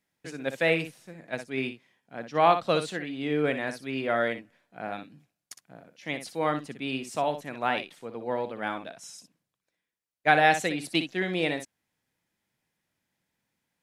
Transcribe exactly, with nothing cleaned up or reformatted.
in the faith, as we uh, draw closer to you, and as we are in, um, uh, transformed to be salt and light for the world around us. God, I ask that you speak through me and